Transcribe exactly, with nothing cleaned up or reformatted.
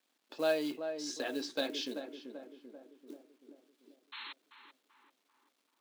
Play Satisfaction.